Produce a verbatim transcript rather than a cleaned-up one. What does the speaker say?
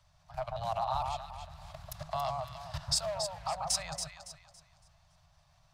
having a lot of options. Um, so I would say it's